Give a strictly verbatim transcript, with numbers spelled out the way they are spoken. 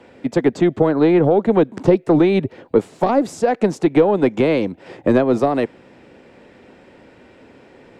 He took a two-point lead. Holcomb would take the lead with five seconds to go in the game, and that was on a